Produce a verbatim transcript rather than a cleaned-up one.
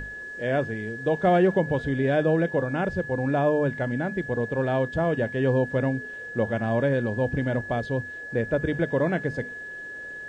Es así, dos caballos con posibilidad de doble coronarse, por un lado el Caminante y por otro lado Chao, ya que ellos dos fueron los ganadores de los dos primeros pasos de esta triple corona que se